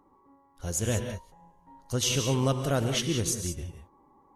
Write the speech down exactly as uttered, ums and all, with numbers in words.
Хәзрәт, кыз чыгынлап тора, нишлибез, диде.